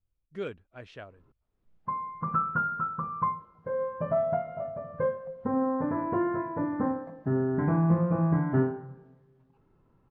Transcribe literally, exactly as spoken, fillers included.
Good, I shouted.